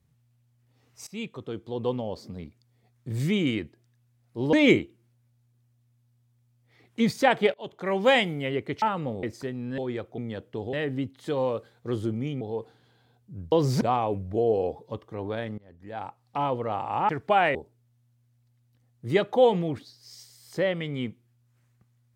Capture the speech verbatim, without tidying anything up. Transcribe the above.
Сік той плодоносний від лози. І всяке откровення, яке чамується не яком'я того, не від цього розуміння, дозав Бог откровення для Авраама, черпає, в якому ж семені